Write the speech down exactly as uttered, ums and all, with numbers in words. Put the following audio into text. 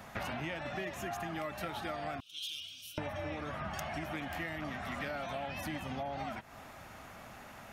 He had the big sixteen-yard touchdown run in the fourth quarter. He's been carrying you guys all season long. He's a